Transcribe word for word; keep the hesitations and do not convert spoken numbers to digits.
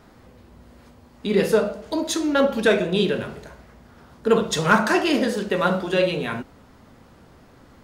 이래서 엄청난 부작용이 일어납니다. 그러면 정확하게 했을 때만 부작용이 안